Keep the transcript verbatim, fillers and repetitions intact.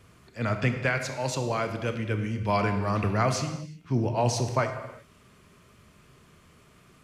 And I think that's also why the W W E bought in Ronda Rousey, who will also fight